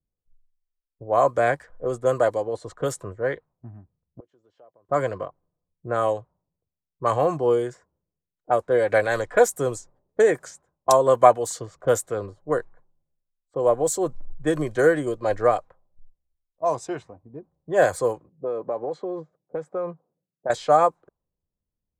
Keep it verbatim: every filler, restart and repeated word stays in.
a while back. It was done by Barbosa's Customs, right? Mm-hmm. Which is the shop I'm talking about. Now, my homeboys out there at Dynamic Customs fixed all of Barbosa's Customs work. So Barbosa did me dirty with my drop. Oh, seriously? He did? Yeah, so the Barbosa's Custom, that shop,